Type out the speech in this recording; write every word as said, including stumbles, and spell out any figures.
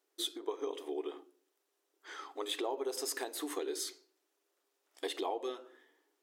überhört wurde. Und ich glaube, dass das kein Zufall ist. Ich glaube,